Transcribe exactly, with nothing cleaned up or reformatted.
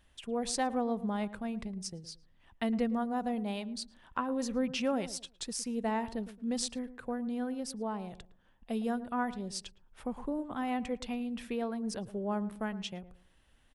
were several of my acquaintances, and among other names, I was rejoiced to see that of Mister Cornelius Wyatt, a young artist for whom I entertained feelings of warm friendship.